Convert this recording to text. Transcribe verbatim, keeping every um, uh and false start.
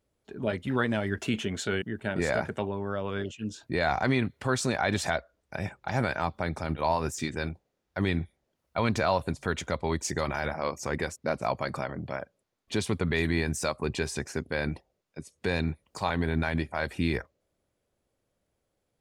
like you right now you're teaching, so you're kind of yeah. stuck at the lower elevations. Yeah. I mean, personally, I just had, I, I haven't alpine climbed at all this season. I mean, I went to Elephant's Perch a couple of weeks ago in Idaho, so I guess that's alpine climbing, but just with the baby and stuff, logistics have been, it's been climbing in ninety-five heat